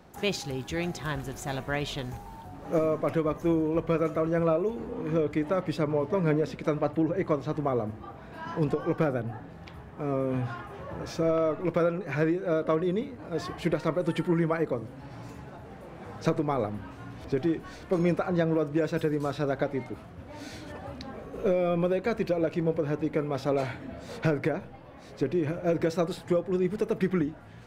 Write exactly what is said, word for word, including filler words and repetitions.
especially during times of celebration. Uh, pada waktu Lebaran tahun yang lalu kita bisa motong hanya sekitar empat puluh ekor satu malam untuk Lebaran. Uh, Lebaran hari uh, tahun ini uh, sudah sampai tujuh puluh lima ekor satu malam. Jadi permintaan yang luar biasa dari masyarakat itu. Uh, mereka tidak lagi memperhatikan masalah harga. Jadi harga seratus dua puluh ribu tetap dibeli.